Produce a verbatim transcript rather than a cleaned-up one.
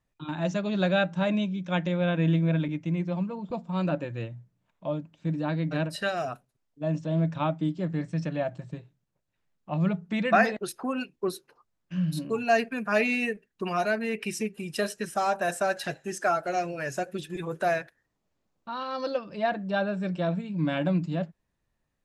हाँ, ऐसा कुछ लगा था ही नहीं कि कांटे वगैरह रेलिंग वगैरह लगी थी नहीं, तो हम लोग उसको फांद आते थे और फिर जाके घर अच्छा लंच टाइम में खा पी के फिर से चले आते थे। और हम लोग पीरियड भाई, में स्कूल उस स्कूल लाइफ में भाई तुम्हारा भी किसी टीचर्स के साथ ऐसा छत्तीस का आंकड़ा हो, ऐसा कुछ भी होता है? हाँ मतलब यार ज्यादा सिर क्या थी, मैडम थी यार,